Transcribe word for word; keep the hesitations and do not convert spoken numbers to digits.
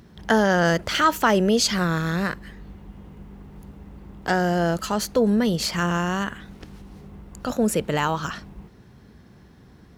เอ่อถ้าไฟไม่ช้าเอ่อคอสตูมไม่ช้าก็คงเสร็จไปแล้วอะค่ะ